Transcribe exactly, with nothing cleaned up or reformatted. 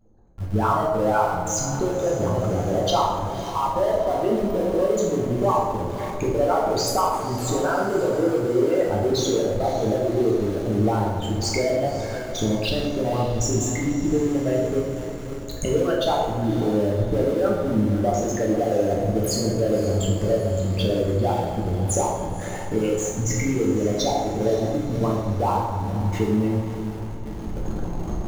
Abbiamo creato un sito che abbiamo creato la chat, aperta ventiquattro ore su ventiquattro, che tra l'altro sta funzionando davvero bene. Adesso è fatto la video online sullo schermo, sono centonovantasei iscritti per il momento, ed è una chat di eh, Telegram, quindi basta scaricare l'applicazione Telegram sul telefono se non ce l'avete già, tipo WhatsApp, e iscrivervi alla chat, trovate tutti quanti i dati, riferimenti